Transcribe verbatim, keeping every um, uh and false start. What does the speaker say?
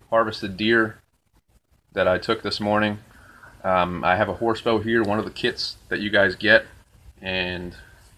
harvested deer that I took this morning. Um, I have a horse bow here, one of the kits that you guys get, and